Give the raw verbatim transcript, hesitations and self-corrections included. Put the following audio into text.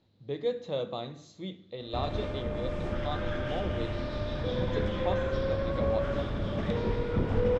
Bigger turbines sweep a larger area and harness more wind, but at a cost per megawatt.